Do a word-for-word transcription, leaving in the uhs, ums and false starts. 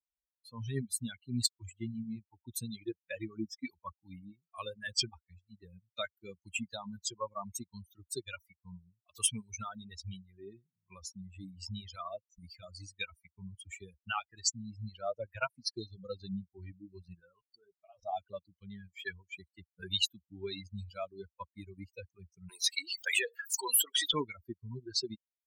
samozřejmě s nějakými zpožděními, pokud se někde periodicky opakují, ale ne třeba každý den, tak počítáme třeba v rámci konstrukce grafikonu. A to jsme možná ani nezmínili, vlastně, že jízdní řád vychází z grafikonu, což je nákresný jízdní řád a grafické zobrazení pohybu vozidel. To je základ úplně všeho, všech těch výstupů a jízdních řádů, jak papírových, tak elektronických. Takže v konstrukci toho grafikonu, kde se